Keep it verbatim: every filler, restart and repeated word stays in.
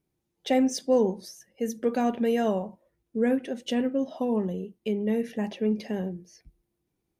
James Wolfe, his brigade-major, wrote of General Hawley in no flattering terms.